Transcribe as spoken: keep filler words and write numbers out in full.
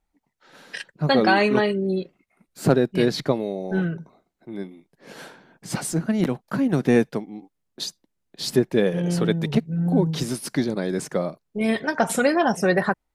なんか、なんか曖ろ昧に、されて、ね。しかも、うん。うん、さすがにろっかいのデートもし、してうて、それってん。結構うん。傷つくじゃないですか。ね、なんかそれならそれでは